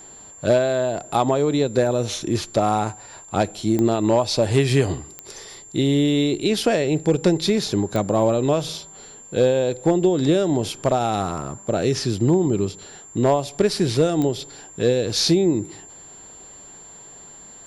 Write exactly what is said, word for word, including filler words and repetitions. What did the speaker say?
é, a maioria delas está aqui na nossa região. E isso é importantíssimo, Cabral. Nós, é, quando olhamos para para esses números, nós precisamos, é, sim,